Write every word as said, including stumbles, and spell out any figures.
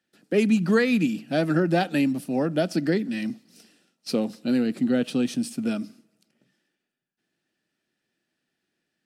Baby Grady. I haven't heard that name before. That's a great name. So anyway, congratulations to them.